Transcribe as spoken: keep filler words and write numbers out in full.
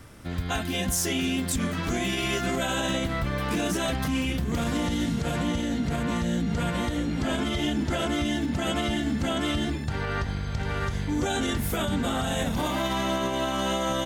I can't seem to breathe right, 'cause I keep running, running, running, running, running, running, running, running, running from my heart.